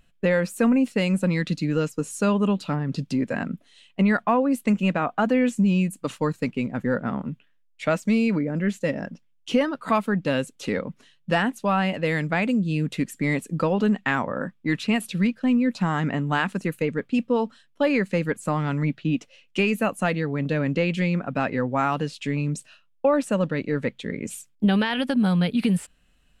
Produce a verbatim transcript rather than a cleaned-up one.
There are so many things on your to-do list with so little time to do them, and you're always thinking about others' needs before thinking of your own. Trust me, we understand. Kim Crawford does too. That's why they're inviting you to experience Golden Hour, your chance to reclaim your time and laugh with your favorite people, play your favorite song on repeat, gaze outside your window and daydream about your wildest dreams, or celebrate your victories. No matter the moment, you can